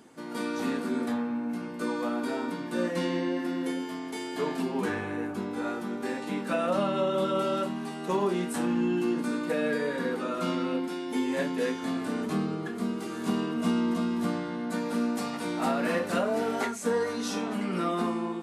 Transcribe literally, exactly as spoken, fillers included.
荒れた青春の